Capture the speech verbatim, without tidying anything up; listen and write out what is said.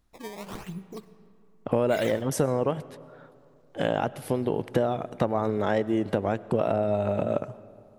هو لا يعني مثلا انا رحت، آه، قعدت في فندق وبتاع، طبعا عادي انت معاك بقى